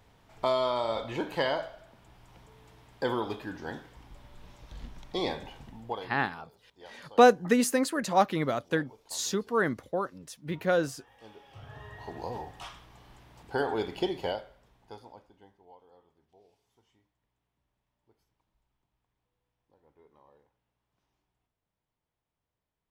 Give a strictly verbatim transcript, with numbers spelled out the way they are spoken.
Uh, did your cat ever lick your drink? And what I have. Yeah, but these things we're talking about, they're super important because... And, hello. Apparently the kitty cat doesn't like to drink the water out of the bowl, so she licks the... Not gonna do it now, are you?